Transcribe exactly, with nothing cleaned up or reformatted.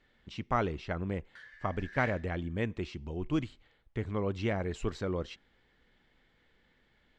principale, și anume fabricarea de alimente și băuturi, tehnologia resurselor și